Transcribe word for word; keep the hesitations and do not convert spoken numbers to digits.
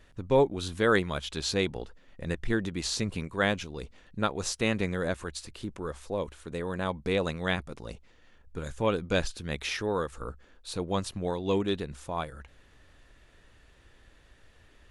The boat was very much disabled and appeared to be sinking gradually, notwithstanding their efforts to keep her afloat, for they were now bailing rapidly. But I thought it best to make sure of her, so once more loaded and fired.